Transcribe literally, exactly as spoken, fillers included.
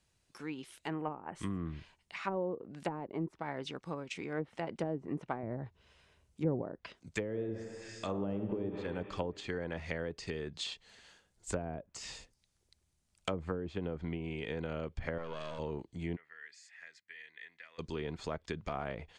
grief and loss, mm. how that inspires your poetry, or if that does inspire your work. There is a language and a culture and a heritage that a version of me in a parallel universe has been indelibly inflected by.